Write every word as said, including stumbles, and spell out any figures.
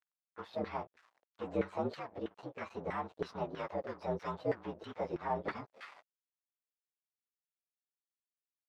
Question है कि जनसंख्या वृद्धि का सिद्धांत किसने दिया था? तो जनसंख्या वृद्धि का सिद्धांत है